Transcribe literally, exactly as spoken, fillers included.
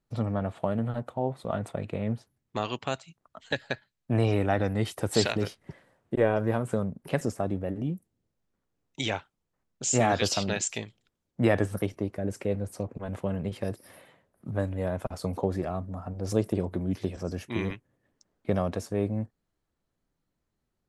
So mit meiner Freundin halt drauf, so ein, zwei Games. Mario Party? Nee, leider nicht, Schade. tatsächlich. Ja, wir haben so ein, kennst du Stardew Valley? Ja, das ist ein Ja, das richtig haben, nice Game. ja, das ist ein richtig geiles Game, das zocken meine Freundin und ich halt, wenn wir einfach so einen cozy Abend machen. Das ist richtig auch gemütlich, also das Spiel. Mhm. Genau, deswegen.